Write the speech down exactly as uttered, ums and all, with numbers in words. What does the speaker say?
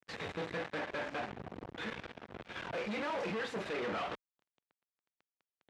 You know, here's the thing about